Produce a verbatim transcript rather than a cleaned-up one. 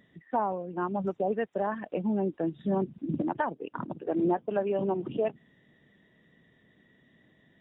digamos, lo que hay detrás es una intención de matar, digamos, de terminar con la vida de una mujer.